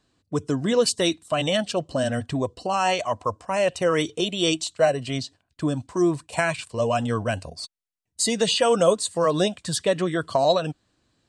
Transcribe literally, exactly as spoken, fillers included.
with the Real Estate Financial Planner to apply our proprietary eighty-eight strategies to improve cash flow on your rentals. See the show notes for a link to schedule your call and